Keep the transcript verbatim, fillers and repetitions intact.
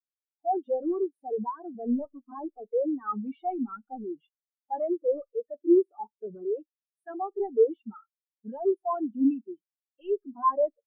તો જરૂર સરદાર વલ્લભભાઈ પટેલના વિષયમાં કહીશ, પરંતુ એકત્રીસ ઓક્ટોબરે સમગ્ર દેશમાં રન ફોર યુનિટી, એક ભારત